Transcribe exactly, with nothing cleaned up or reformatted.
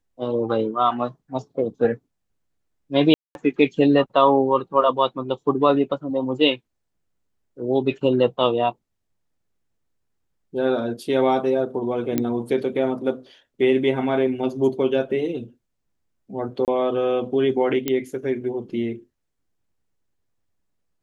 ओ भाई वाह, मस्त मस्त है फिर। मैं भी क्रिकेट खेल लेता हूँ, और थोड़ा बहुत मतलब फुटबॉल भी पसंद है मुझे, तो वो भी खेल लेता हूँ यार। यार अच्छी बात है यार, फुटबॉल खेलना उससे तो क्या मतलब, पैर भी हमारे मजबूत हो जाते हैं, और तो और पूरी बॉडी की एक्सरसाइज भी होती है।